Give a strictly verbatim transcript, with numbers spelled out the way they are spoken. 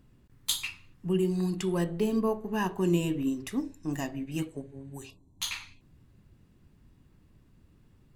Buli muntu wa ddembe okubaako n'ebintu nga bibye ku bubwe.